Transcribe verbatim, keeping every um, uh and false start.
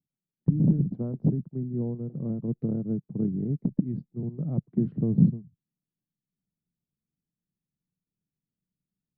Dieses zwanzig Millionen Euro teure Projekt ist nun abgeschlossen.